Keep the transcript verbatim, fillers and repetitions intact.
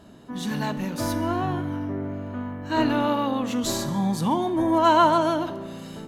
Je l'aperçois, alors je sens en moi